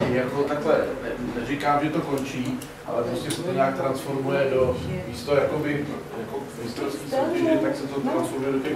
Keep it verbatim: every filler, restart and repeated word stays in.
Jako takhle, ne, neříkám, že to končí, ale prostě se to nějak transformuje do místo jakoby, jako historický soutěže, tak se to transformuje do těch